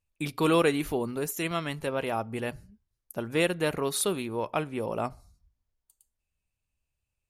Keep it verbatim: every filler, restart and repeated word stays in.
Il colore di fondo è estremamente variabile, dal verde al rosso vivo al viola.